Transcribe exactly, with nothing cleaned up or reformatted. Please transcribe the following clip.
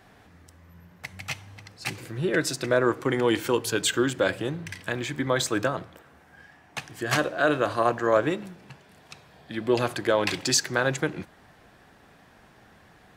So from here it's just a matter of putting all your Phillips head screws back in and you should be mostly done. If you had added a hard drive in, you will have to go into disk management.